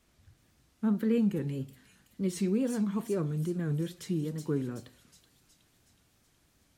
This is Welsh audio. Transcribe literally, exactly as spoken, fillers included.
Mae'n flin gen i. Nes i wir anghofio mynd i mewn i'r tŷ yn y gwaelod.